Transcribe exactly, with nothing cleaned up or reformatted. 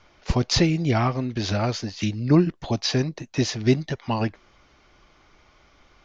Vor zehn Jahren besaßen sie null Prozent des Windmarktes.